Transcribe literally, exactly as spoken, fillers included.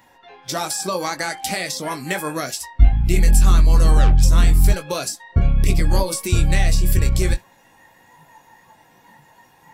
Drive slow, I got cash, so I'm never rushed. Demon time on the ropes, I ain't finna bust. Pick and roll, Steve Nash, he finna give it.